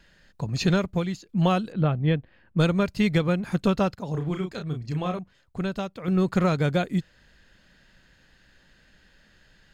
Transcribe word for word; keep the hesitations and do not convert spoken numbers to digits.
ኮሚሽነር ፖሊስ ማል ላንየን መርመርቲ ገበን ሕቶታት ከቅርቡሉ ቅድሚ ምጅማሮም ኩነታት ጥዕኑ ክረጋጋ